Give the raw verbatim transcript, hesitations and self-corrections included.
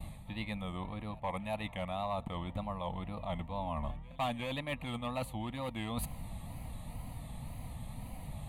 ഇട്ടിരിക്കുന്നത് ഒരു പറഞ്ഞാൽ കാണാവാത്ത വിധമുള്ള ഒരു അനുഭവമാണ്. പാഞ്ചാലിമേട്ടിൽ നിന്നുള്ള സൂര്യോദയവും